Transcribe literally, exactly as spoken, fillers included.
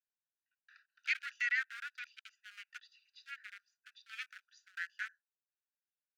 Тэр бүлээрээ гурав жилийн эсний мэдвэрч хичнээн харамсалтай нэгэн тохирсон байлаа.